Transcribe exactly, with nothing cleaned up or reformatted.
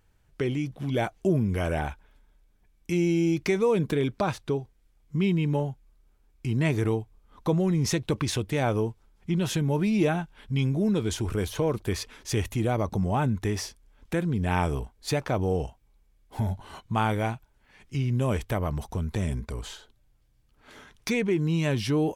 película húngara, y quedó entre el pasto, mínimo y negro, como un insecto pisoteado, y no se movía, ninguno de sus resortes se estiraba como antes. Terminado, se acabó. Oh, Maga, y no estábamos contentos. ¿Qué venía yo